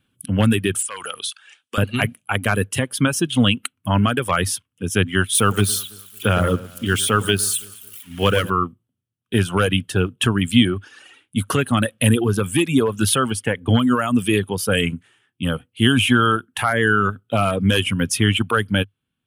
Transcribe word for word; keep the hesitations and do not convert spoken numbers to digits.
and one they did photos. But mm-hmm. I, I got a text message link on my device that said your service, uh, your service, whatever is ready to to review. You click on it, and it was a video of the service tech going around the vehicle saying, you know, here's your tire uh, measurements, here's your brake measurements.